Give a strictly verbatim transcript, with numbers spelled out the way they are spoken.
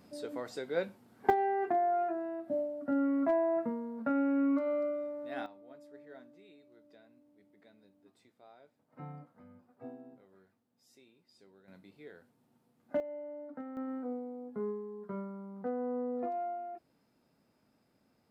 So far so good? Now, once we're here on D, we've done, we've begun the, the two five over C, so we're going to be here.